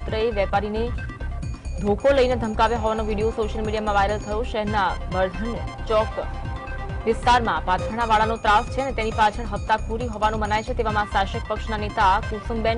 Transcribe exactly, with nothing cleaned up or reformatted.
વેપારીને ધોકો લઈને ધમકાવ્યા હોવાનો વિડીયો સોશિયલ મીડિયામાં વાયરલ થયો। શહેરના બરધન ચોક વિસ્તારમાં પાથરણાવાળાનો ત્રાસ છે અને તેની પાછળ હપ્તાખોરી હોવાનું મનાય છે। તેવામાં શાસક પક્ષના નેતા કુસુમબેન